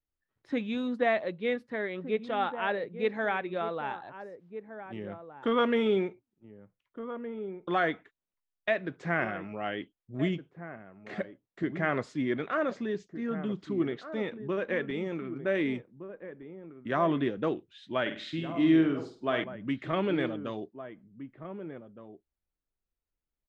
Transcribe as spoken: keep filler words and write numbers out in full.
to use that against her and get y'all out of get her out of y'all lives. Get her out of y'all lives. Because I mean, yeah. Because I mean, like at the time, right? We at the time, right? C- could kind of see it, and honestly, it still do to an extent. But at the end of the day, but at the end of the y'all are the adults. Like she is like becoming an adult. Like becoming an adult.